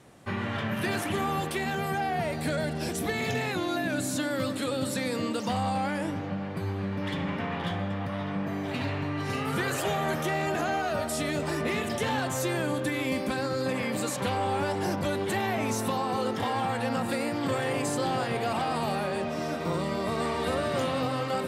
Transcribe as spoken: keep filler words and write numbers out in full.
This broken record spinning little circles in the bar. This work can hurt you, it cuts you deep and leaves a scar. But days fall apart and nothing breaks like a heart. Oh.